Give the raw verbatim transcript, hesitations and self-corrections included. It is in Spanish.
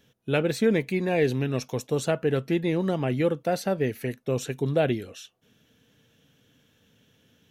La versión equina es menos costosa pero tiene una mayor tasa de efectos secundarios.